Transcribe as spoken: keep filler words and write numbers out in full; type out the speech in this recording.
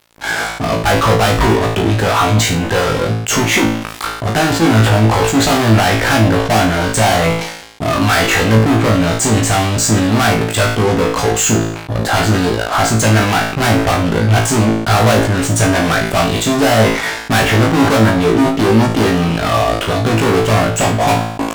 呃白口白铺赌一个行情的出去。但是呢，从口数上面来看的话呢，在呃买权的部分呢，自营商是卖的比较多的口数，呃、它是它是站在买卖方的，那自营啊外资呢是站在买方，也就是在买权的部分呢有一点点呃土洋对坐的状状况。